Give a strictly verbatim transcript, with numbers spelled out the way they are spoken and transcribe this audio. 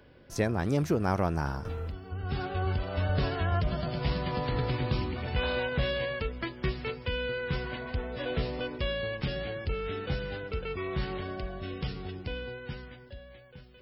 行了，念不住拿着呢。